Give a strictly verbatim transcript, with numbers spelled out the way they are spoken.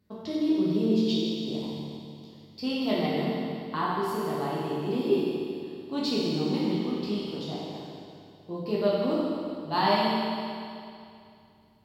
Doctor ने उन्हें निश्चिंत किया। ठीक है मैडम, आप इसे दवाई देती रहिए, कुछ ही दिनों में बिल्कुल ठीक हो जाएगा। Okay Babbu, bye.